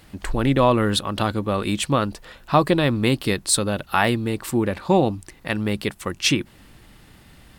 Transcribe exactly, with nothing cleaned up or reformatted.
twenty dollars on Taco Bell each month, how can I make it so that I make food at home and make it for cheap?